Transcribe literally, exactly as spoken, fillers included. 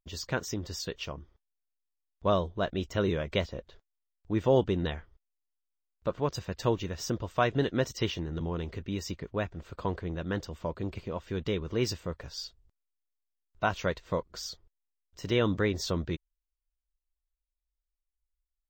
Just can't seem to switch on. Well, let me tell you, I get it. We've all been there. But what if I told you this simple five-minute meditation in the morning could be a secret weapon for conquering that mental fog and kick it off your day with laser focus? That's right, folks. Today on Brainstorm Boot.